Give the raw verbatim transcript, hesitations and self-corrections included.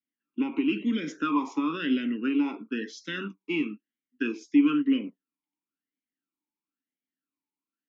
La película está basada en la novela The Stand-In de Steven Blum.